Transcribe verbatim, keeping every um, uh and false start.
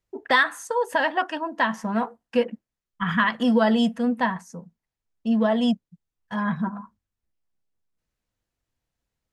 Un tazo, ¿sabes lo que es un tazo, no? Que, ajá, igualito un tazo, igualito. Ajá.